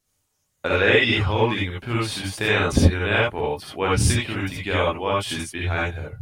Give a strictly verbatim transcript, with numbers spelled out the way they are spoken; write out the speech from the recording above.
A lady holding a precious dance in an airport while security guard watches behind her.